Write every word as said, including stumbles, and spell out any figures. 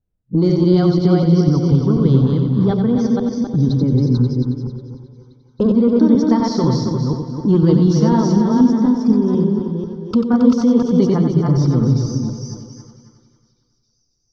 Les diré a ustedes lo que yo veo y aprendo, y ustedes más. El director está solo y revisa una lista que, que parece de calificaciones.